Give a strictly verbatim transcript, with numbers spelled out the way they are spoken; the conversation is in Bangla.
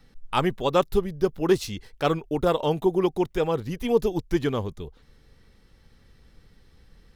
আমি পদার্থবিদ্যা পড়েছি কারণ ওটার অঙ্কগুলো করতে আমার রীতিমতো উত্তেজনা হত।